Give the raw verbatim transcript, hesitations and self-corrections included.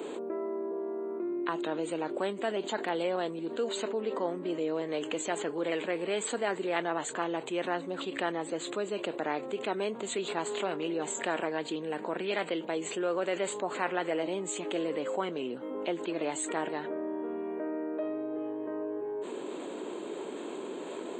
A través de la cuenta de Chacaleo en YouTube se publicó un video en el que se asegura el regreso de Adriana Abascal a tierras mexicanas después de que prácticamente su hijastro Emilio Azcárraga Gallín la corriera del país luego de despojarla de la herencia que le dejó Emilio, el Tigre Azcárraga.